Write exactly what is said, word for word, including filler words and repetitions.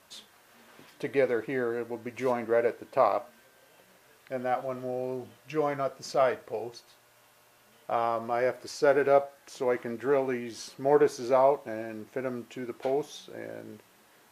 together here. It will be joined right at the top, and that one will join at the side posts. Um, I have to set it up so I can drill these mortises out and fit them to the posts, and